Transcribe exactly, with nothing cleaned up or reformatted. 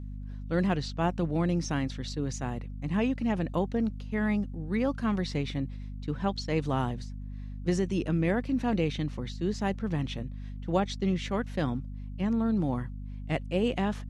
Learn how to spot the warning signs for suicide and how you can have an open, caring, real conversation to help save lives. Visit the American Foundation for Suicide Prevention to watch the new short film and learn more at A F